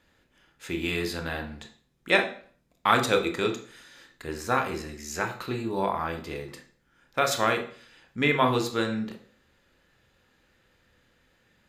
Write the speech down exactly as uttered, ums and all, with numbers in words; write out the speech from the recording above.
for years on end. Yeah, I totally could, because that is exactly what I did. That's right, me and my husband